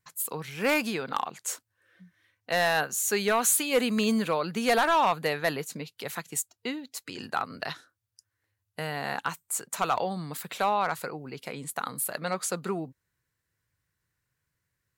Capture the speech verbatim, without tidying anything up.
och regionalt. Eh, så jag ser i min roll, delar av det väldigt mycket faktiskt utbildande. Eh, att tala om och förklara för olika instanser, men också bro